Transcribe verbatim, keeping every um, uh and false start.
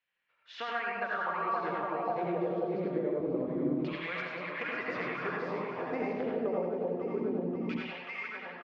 Så er der en, der kommer ind og siger, at jeg synes, det skal være på det.